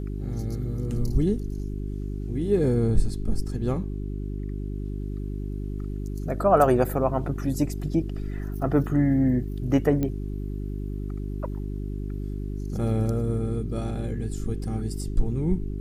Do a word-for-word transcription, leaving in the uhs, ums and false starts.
Euh... Oui. Oui, euh, ça se passe très bien. D'accord, alors il va falloir un peu plus expliquer, un peu plus détaillé. Euh... Bah, elle a toujours été investie pour nous.